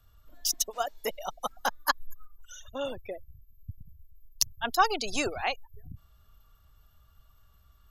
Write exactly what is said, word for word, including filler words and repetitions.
ちょっと待ってよ。Okay. I'm talking to you, right?